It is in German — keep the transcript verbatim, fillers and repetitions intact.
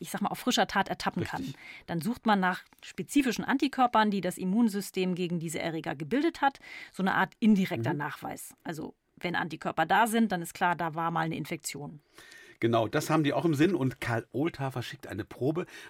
ich sag mal, auf frischer Tat ertappen Richtig. kann. Dann sucht man nach spezifischen Antikörpern, die das Immunsystem gegen diese Erreger gebildet hat. So eine Art indirekter mhm. Nachweis. Also wenn Antikörper da sind, dann ist klar, da war mal eine Infektion. Genau, das haben die auch im Sinn und Karl Ohlthafer schickt eine Probe